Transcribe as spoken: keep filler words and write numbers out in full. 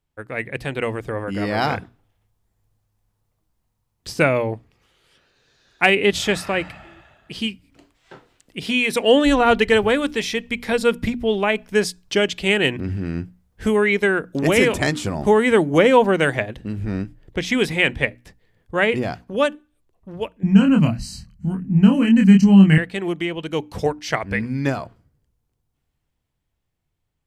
or like attempted overthrow of our government. Yeah. So, I it's just like he he is only allowed to get away with this shit because of people like this Judge Cannon, mm-hmm. who are either way it's intentional, who are either way over their head, mm-hmm. but she was handpicked, right? Yeah. What what? None of us, no individual American would be able to go court shopping. No.